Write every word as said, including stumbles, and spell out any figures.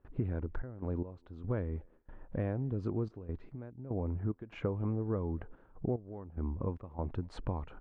He had apparently lost his way, and as it was late he met no one who could show him the road or warn him of the haunted spot.